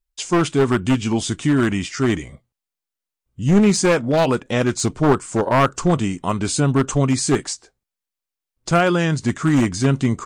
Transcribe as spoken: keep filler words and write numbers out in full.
its first ever digital securities trading. Unisat Wallet added support for A R C twenty on December twenty-sixth. Thailand's decree exempting